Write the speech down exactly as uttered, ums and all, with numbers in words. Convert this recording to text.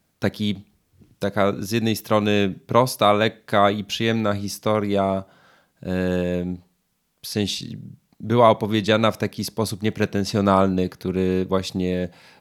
taki, taka z jednej strony prosta, lekka i przyjemna historia w sensie była opowiedziana w taki sposób niepretensjonalny, który właśnie